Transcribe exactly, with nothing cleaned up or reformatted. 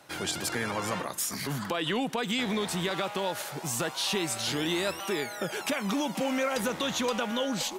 Хочется поскорее на вас забраться. В бою погибнуть я готов за честь Джульетты. Как глупо умирать за то, чего давно уж